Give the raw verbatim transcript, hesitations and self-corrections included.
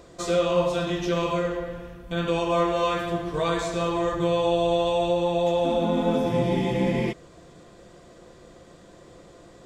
ourselves and each other, and all our life to Christ our God.